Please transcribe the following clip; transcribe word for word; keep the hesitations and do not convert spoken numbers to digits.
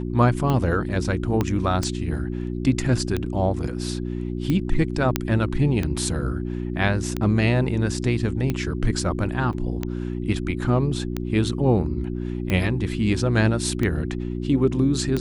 My father, as I told you last year, detested all this. He picked up an opinion, sir, as a man in a state of nature picks up an apple. It becomes his own, and if he is a man of spirit, he would lose his